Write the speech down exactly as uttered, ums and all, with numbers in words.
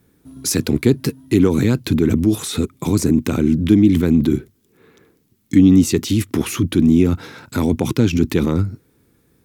Cette enquête est lauréate de la bourse Rosenthal deux mille vingt-deux, une initiative pour soutenir un reportage de terrain